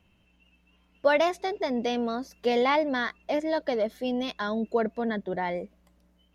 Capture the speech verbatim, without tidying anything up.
Por esto entendemos que el alma es lo que define a un cuerpo natural.